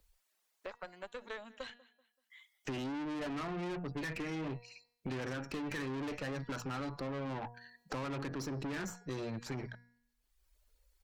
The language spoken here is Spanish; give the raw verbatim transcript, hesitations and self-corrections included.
respondiendo a tu pregunta. Sí, mira, no, mira, pues mira que de verdad que increíble que hayas plasmado todo, todo lo que tú sentías, eh,